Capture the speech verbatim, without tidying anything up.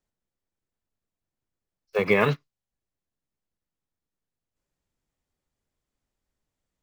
Sehr gern.